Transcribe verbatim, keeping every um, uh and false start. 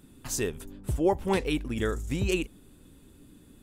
Massive four point eight liter V eight